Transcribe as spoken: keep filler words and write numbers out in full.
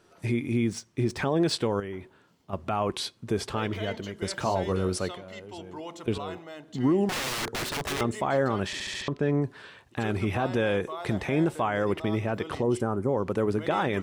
he, he's he's telling a story about this time he had to make this call where there was like a, there's a, there's a room or something on fire on a sh- something, and he had to contain the fire, which means he had to close down the door. But there was a guy in